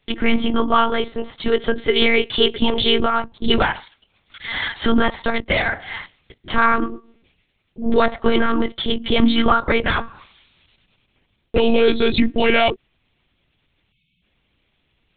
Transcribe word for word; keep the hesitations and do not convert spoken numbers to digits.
granting a law license to its subsidiary K P M G Law U S. So let's start there. Tom, what's going on with K P M G Law right now? Well, Liz, as you point out,